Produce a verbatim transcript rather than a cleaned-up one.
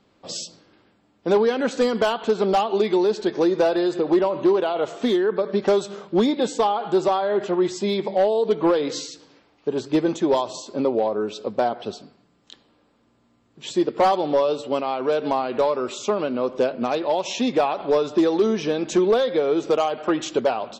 And that we understand baptism not legalistically, that is, that we don't do it out of fear, but because we desi- desire to receive all the grace that is given to us in the waters of baptism. You see, the problem was when I read my daughter's sermon note that night, all she got was the allusion to Legos that I preached about.